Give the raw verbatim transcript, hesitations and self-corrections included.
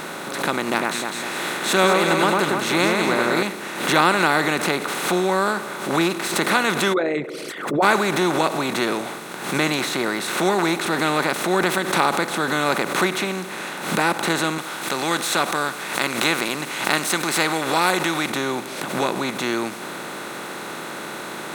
coming next. So in the month of January, John and I are going to take four weeks to kind of do a why we do what we do mini-series. Four weeks, we're going to look at four different topics. We're going to look at preaching, baptism, the Lord's Supper, and giving, and simply say, well, why do we do what we do